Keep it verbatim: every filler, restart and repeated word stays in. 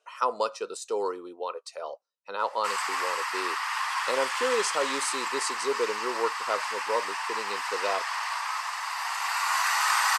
how much of the story we want to tell and how honest we want to be. And I'm curious how you see this exhibit and your work perhaps more broadly fitting into that